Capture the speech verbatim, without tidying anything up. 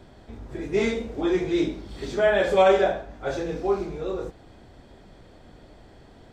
في ايديه ورجليه. اشمعنى يا سهيله؟ عشان البولي نيورال